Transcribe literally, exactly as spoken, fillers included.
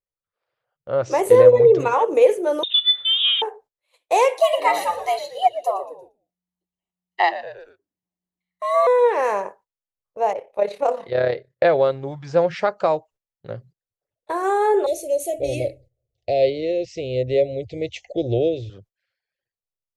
Nossa, Mas ele é é um muito. animal mesmo? Eu não... É aquele cachorro do Egito? É. Ah, vai, pode falar. E aí, é, o Anubis é um chacal, né? Ah, nossa, eu não sabia. Bom, aí, assim, ele é muito meticuloso